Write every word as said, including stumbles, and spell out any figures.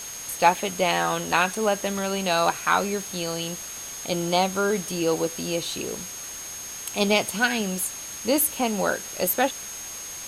stuff it down, not to let them really know how you're feeling, and never deal with the issue. And at times, this can work, especially